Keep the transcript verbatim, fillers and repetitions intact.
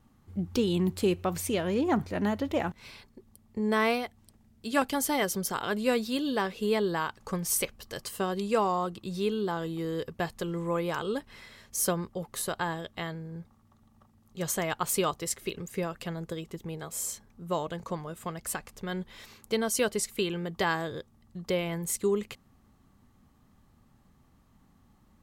din typ av serie egentligen, är det det? Nej, jag kan säga som så här att jag gillar hela konceptet, för att jag gillar ju Battle Royale som också är en, jag säger asiatisk film för jag kan inte riktigt minnas var den kommer ifrån exakt, men det är en asiatisk film där det är en skol